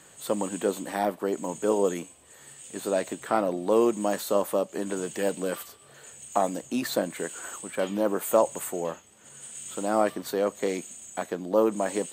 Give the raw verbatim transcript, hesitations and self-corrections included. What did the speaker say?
someone who doesn't have great mobility is that I could kind of load myself up into the deadlift on the eccentric, which I've never felt before. So now I can say, okay, I can load my hip